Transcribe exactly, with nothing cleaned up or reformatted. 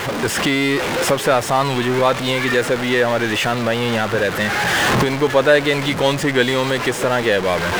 इसकी सबसे आसान वजूहत ये है कि जैसे अभी ये हमारे ज़ीशान भाई हैं यहाँ पे रहते हैं, तो इनको पता है कि इनकी कौन सी गलियों में किस तरह के अहबाब हैं।